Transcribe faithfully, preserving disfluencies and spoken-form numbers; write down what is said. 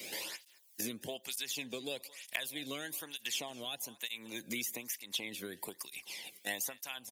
is in pole position. But look, as we learned from the Deshaun Watson thing, these things can change very quickly. And sometimes